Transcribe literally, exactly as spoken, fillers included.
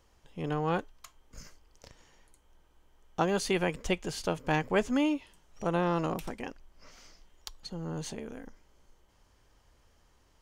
You know what? I'm going to see if I can take this stuff back with me, but I don't know if I can. So I'm going to save there.